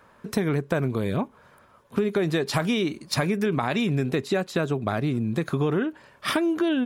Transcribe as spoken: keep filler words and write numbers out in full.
혜택을 했다는 거예요. 그러니까 이제 자기 자기들 말이 있는데 찌아찌아족 말이 있는데 그거를 한글